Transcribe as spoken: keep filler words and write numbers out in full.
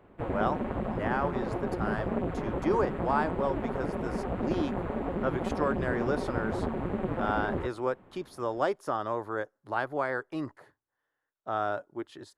Well, now is the time to do it. Why? Well, because this League of Extraordinary Listeners uh, is what keeps the lights on over at Livewire Incorporated, uh, which is